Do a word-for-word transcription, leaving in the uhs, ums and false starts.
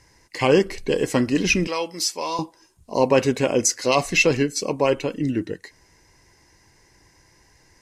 Kalk, der evangelischen Glaubens war, arbeitete als grafischer Hilfsarbeiter in Lübeck.